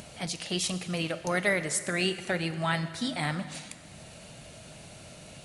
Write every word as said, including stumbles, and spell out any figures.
Education Committee to order. It is three thirty-one p m